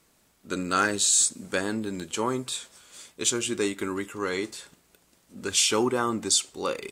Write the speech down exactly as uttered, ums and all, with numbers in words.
the nice bend in the joint, it shows you that you can recreate the showdown display.